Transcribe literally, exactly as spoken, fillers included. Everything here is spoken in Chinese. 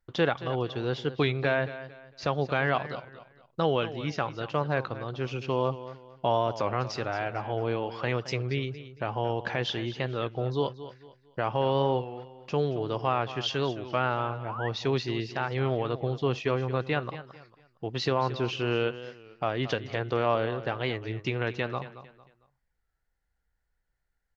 这两个我觉得是不应该相互干扰的。那我理想的状态可能就是说，哦，早上起来，然后我有很有精力，然后开始一天的工作，然后中午的话去吃个午饭啊，然后休息一下，因为我的工作需要用到电脑，我不希望就是啊，一整天都要两个眼睛盯着电脑。